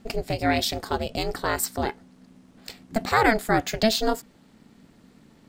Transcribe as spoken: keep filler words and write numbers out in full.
configuration called the in-class flip. The pattern for a traditional